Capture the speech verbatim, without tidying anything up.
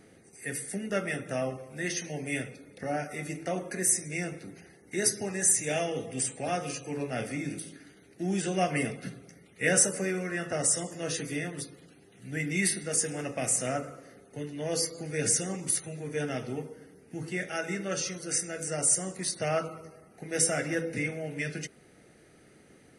é fundamental neste momento para evitar o crescimento exponencial dos quadros de coronavírus, o isolamento. Essa foi a orientação que nós tivemos no início da semana passada, quando nós conversamos com o governador, porque ali nós tínhamos a sinalização que o Estado começaria a ter um aumento de